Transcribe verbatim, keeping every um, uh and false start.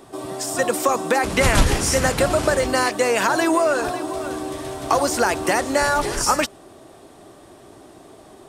Sit the fuck back down. Sit like everybody nowadays, Hollywood. I was like that now. I'm a